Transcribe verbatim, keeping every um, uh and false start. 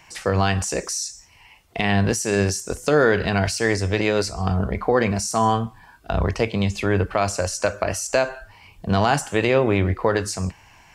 for line six. And this is the third in our series of videos on recording a song. Uh, we're taking you through the process step by step. In the last video, we recorded some